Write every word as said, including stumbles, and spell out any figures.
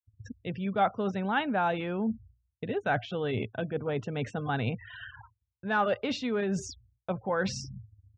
if you got closing line value, it is actually a good way to make some money. Now, the issue is, of course,